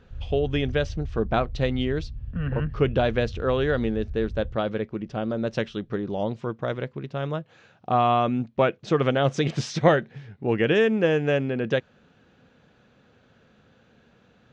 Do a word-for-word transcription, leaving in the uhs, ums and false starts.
hold the investment for about ten years mm-hmm. or could divest earlier. I mean, there's that private equity timeline. That's actually pretty long for a private equity timeline. Um, but sort of announcing at the start, we'll get in, and then in a decade.